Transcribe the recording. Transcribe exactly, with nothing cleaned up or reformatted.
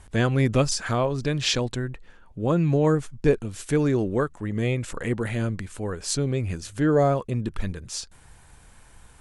Family thus housed and sheltered, one more bit of filial work remained for Abraham before assuming his virile independence.